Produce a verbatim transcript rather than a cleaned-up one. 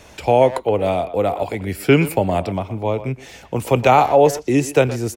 Talk oder, oder auch irgendwie Filmformate machen wollten. Und von da aus ist dann dieses